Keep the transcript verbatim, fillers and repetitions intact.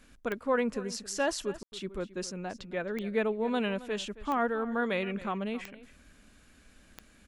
But according to the success with which you put this and that together, you get a woman and a fish apart or a mermaid in combination.